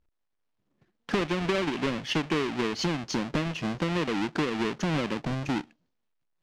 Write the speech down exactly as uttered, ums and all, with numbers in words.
特征标理论是对有限简单群分类的一个有重要的工具。